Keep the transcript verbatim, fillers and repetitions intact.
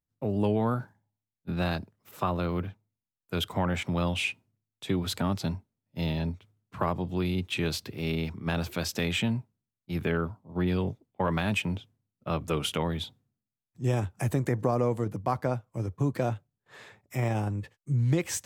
lore that followed those Cornish and Welsh to Wisconsin, and probably just a manifestation, either real or imagined, of those stories. Yeah, I think they brought over the Baka or the Puka and mixed